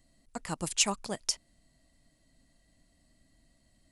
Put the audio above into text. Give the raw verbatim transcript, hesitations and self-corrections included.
A cup of chocolate.